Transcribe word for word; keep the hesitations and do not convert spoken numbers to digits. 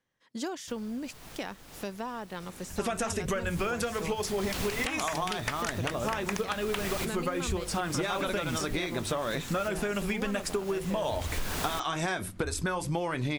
gör så mycket för världen och för samhället. The fantastic Brendan Burns, round of applause for him, please. Oh, hi, hi, hello. Hi, we've, I know we've only got you for a very short time. So yeah, I've got to go to another gig, I'm sorry. No, no, fair enough. Have you been next door with Mark? Uh, I have, but it smells more in here.